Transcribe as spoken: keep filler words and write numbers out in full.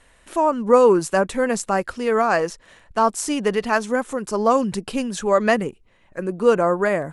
Fawn Rose, thou turnest thy clear eyes, thou'lt see that it has reference alone to kings who are many, and the good are rare.